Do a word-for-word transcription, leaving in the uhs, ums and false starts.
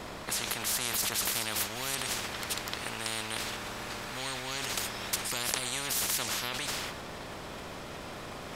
As you can see, it's just kind of wood, and then more wood, but I used some hobby